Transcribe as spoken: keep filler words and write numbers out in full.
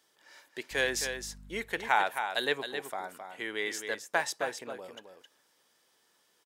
Because, because you could you have, have a Liverpool, a Liverpool fan, fan who is who the is best back in the world. In the world.